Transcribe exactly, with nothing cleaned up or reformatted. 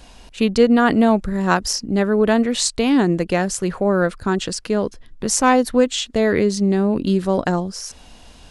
She did not know, perhaps, never would understand the ghastly horror of conscious guilt, besides which there is no evil else.